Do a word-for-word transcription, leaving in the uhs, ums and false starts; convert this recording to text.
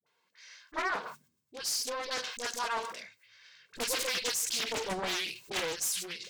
I don't know. Just throwing that, that out there. Because I think it's capable the way it is. We,